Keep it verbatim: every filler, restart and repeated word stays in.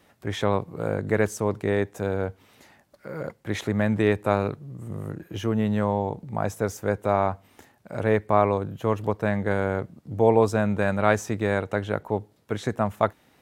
prišiel Gareth Southgate, prišli Mendieta, Juninho, majster sveta, Ray Parlour, George Boateng, Bolo Zenden, Reisiger, takže ako prišli tam fakt